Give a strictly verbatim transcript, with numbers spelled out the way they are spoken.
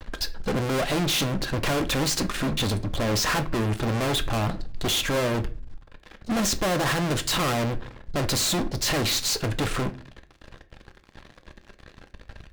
that the more ancient and characteristic features of the place had been, for the most part, destroyed, less by the hand of time than to suit the tastes of different